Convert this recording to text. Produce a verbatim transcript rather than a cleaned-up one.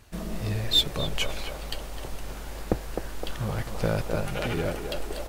Yes, a bunch of like that, and yeah.